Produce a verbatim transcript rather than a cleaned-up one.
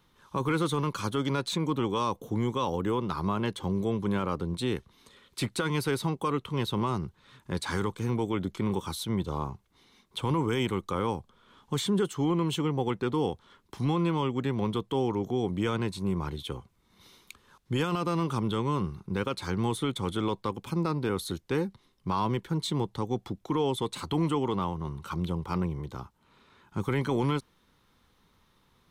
아, 그래서 저는 가족이나 친구들과 공유가 어려운 나만의 전공 분야라든지 직장에서의 성과를 통해서만 자유롭게 행복을 느끼는 것 같습니다. 저는 왜 이럴까요? 어, 심지어 좋은 음식을 먹을 때도 부모님 얼굴이 먼저 떠오르고 미안해지니 말이죠. 미안하다는 감정은 내가 잘못을 저질렀다고 판단되었을 때 마음이 편치 못하고 부끄러워서 자동적으로 나오는 감정 반응입니다. 그러니까 오늘